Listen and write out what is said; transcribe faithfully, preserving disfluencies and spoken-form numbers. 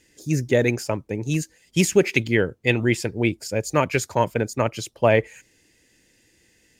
he's getting something. He's he switched a gear in recent weeks. It's not just confidence, not just play.